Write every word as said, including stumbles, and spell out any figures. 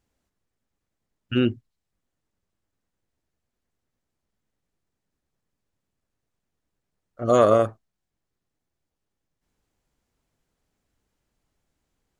مم. اه اه.